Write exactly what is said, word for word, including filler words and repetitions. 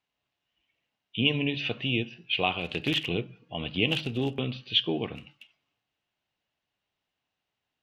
Ien minút foar tiid slagge de thúsklup om it iennichste doelpunt te skoaren.